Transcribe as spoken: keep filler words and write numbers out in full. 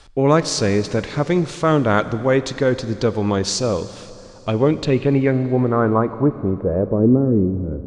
All I say is that having found out the way to go to the devil myself, I won't take any young woman I like with me there by marrying her.